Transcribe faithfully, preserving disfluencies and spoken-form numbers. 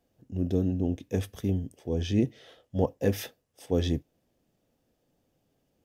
nous donne donc f' fois g moins f fois g'.